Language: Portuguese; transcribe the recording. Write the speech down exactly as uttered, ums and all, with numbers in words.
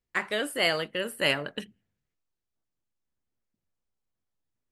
Ah, cancela, cancela.